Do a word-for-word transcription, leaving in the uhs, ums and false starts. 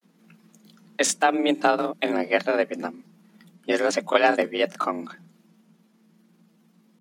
Está ambientado en la Guerra de Vietnam y es la secuela de Viet Cong.